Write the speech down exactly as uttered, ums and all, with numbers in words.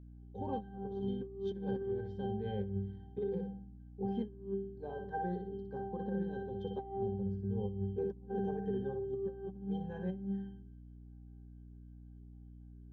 コロナの日中は予約したんで、で、お昼が食べ、学校で食べるようになったらちょっとあったんですけど、え、どうやって食べてるのって言ったら、みんなね、